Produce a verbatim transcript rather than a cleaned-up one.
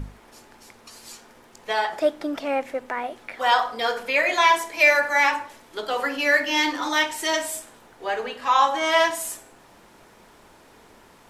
The, Taking care of your bike. Well, no, the very last paragraph. Look over here again, Alexis. What do we call this?